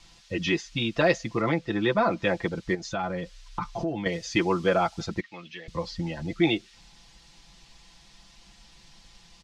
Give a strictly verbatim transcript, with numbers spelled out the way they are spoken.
è gestita è sicuramente rilevante anche per pensare a come si evolverà questa tecnologia nei prossimi anni. Quindi